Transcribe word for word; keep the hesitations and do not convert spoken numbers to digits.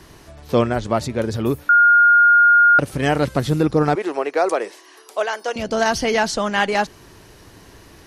zonas básicas de salud. Frenar la expansión del coronavirus. Mónica Álvarez. Hola Antonio, todas ellas son áreas